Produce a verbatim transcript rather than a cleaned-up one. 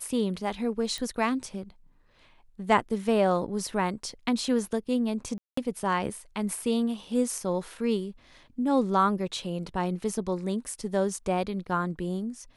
it seemed that her wish was granted, that the veil was rent, and she was looking into David's eyes and seeing his soul free, no longer chained by invisible links to those dead and gone beings,